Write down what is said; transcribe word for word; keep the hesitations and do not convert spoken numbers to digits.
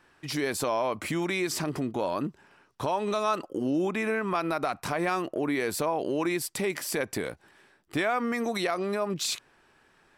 주에서 뷰리 상품권, 건강한 오리를 만나다 다향 오리에서 오리 스테이크 세트, 대한민국 양념치